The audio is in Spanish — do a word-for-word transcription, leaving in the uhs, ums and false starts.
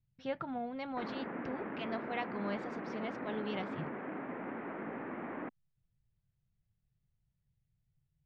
Quiero como un emoji tú que no fuera como esas opciones, ¿cuál hubiera sido?